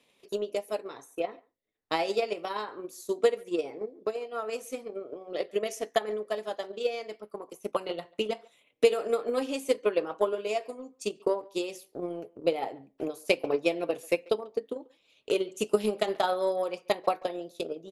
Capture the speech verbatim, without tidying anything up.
química y farmacia. A ella le va súper bien. Bueno, a veces mm, el primer certamen nunca les va tan bien, después como que se ponen las pilas, pero no, no es ese el problema. Pololea con un chico que es un, verá, no sé, como el yerno perfecto, ponte tú. El chico es encantador, está en cuarto año de ingeniería,